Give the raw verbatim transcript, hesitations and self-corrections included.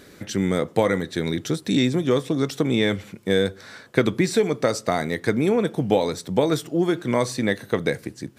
poremećajem ličnosti je između ostalog zato što mi je, kad opisujemo ta stanja, kad mi imamo neku bolest, bolest uvek nosi nekakav deficit.